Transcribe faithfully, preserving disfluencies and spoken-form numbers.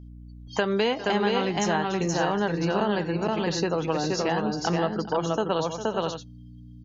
També hem analitzat fins a on arriba la identificació dels valencians amb la proposta de les